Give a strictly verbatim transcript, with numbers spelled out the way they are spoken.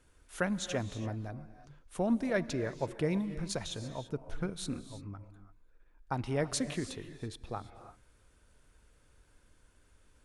French gentlemen, then, formed the idea of gaining possession of the person of Monk, and he executed his plan.